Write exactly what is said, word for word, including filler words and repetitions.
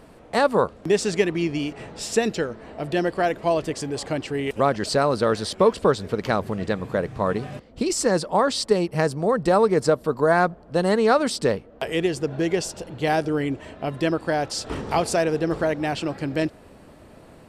ever. This is going to be the center of Democratic politics in this country. Roger Salazar is a spokesperson for the California Democratic Party. He says our state has more delegates up for grab than any other state. It is the biggest gathering of Democrats outside of the Democratic National Convention.